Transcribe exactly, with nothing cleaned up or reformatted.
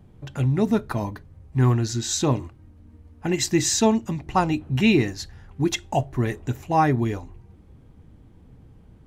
another cog known as the sun, and it's this sun and planet gears which operate the flywheel.